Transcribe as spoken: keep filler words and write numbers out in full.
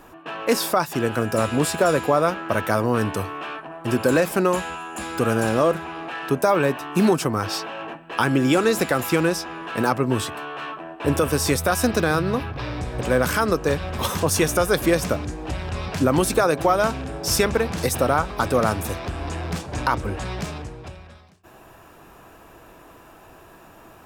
Es fácil encontrar música adecuada para cada momento. En tu teléfono, tu ordenador, tu tablet y mucho más. Hay millones de canciones en Apple Music. Entonces, si estás entrenando, relajándote o si estás de fiesta, la música adecuada siempre estará a tu alcance. Apple.